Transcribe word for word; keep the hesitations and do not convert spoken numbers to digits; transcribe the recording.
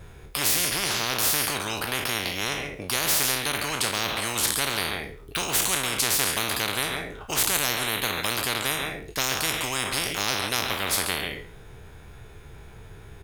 کسی بھی حادثے کو روکنے کے لیے گیس سلنڈر کو جب آپ یوز کر لیں تو اس کو نیچے سے بند کر دیں، اس کا ریگولیٹر بند کر دیں تاکہ کوئی بھی آگ نہ پکڑ سکے۔